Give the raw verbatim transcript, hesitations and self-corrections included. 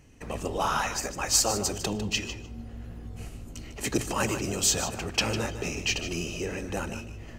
Of the lies that my sons have told you. If you could find it in yourself to return that page to me here in Dunny,